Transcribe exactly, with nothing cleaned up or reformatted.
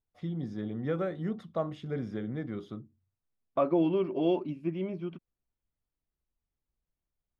Film izleyelim ya da YouTube'dan bir şeyler izleyelim. Ne diyorsun? Aga olur, o izlediğimiz YouTube